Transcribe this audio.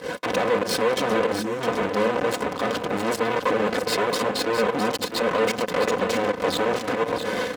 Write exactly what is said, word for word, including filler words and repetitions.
Und dabei bezeichnen wir als Linie den Dämon aufgebracht, wie seine Kommunikationsfunktionen nicht zum Beispiel automatische Persönlichkeiten